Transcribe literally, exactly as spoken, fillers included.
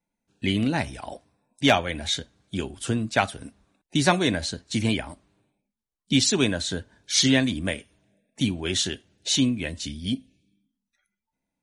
林濑遥，第二位呢是有村佳纯，第三位呢是吉田洋，第四位呢是石原里美，第五位是新垣结衣。